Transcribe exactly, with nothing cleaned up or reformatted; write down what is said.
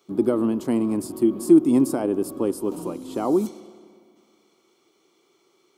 the Government Training Institute and see what the inside of this place looks like, shall we?